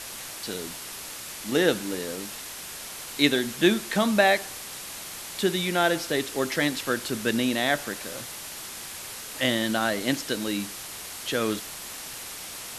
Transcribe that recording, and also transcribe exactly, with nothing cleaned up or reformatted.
to live, live, either do come back to the United States or transfer to Benin, Africa. And I instantly chose